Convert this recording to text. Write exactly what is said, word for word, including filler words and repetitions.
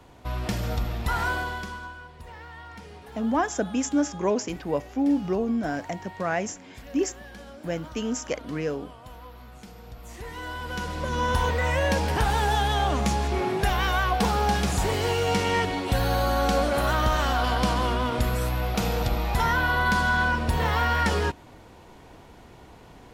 And once a business grows into a full-blown uh, enterprise, this when things get real.